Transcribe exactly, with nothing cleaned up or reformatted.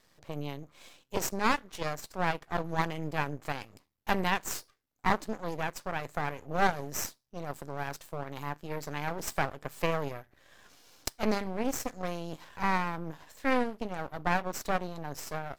opinion, is not just like a one-and-done thing. And that's, ultimately, that's what I thought it was, you know, for the last four and a half years, and I always felt like a failure. And then recently, um, through, you know, a Bible study and a,